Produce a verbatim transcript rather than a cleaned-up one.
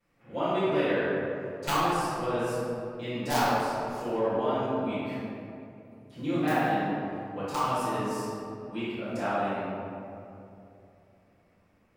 One week later, Thomas was in doubt for one week. Can you imagine what Thomas's week of doubting